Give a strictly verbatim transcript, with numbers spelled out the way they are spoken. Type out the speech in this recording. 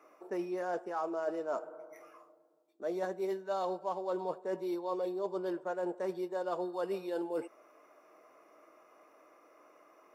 سيئات أعمالنا من يهده الله فهو المهتدي ومن يضلل فلن تجد له وليا مرشدا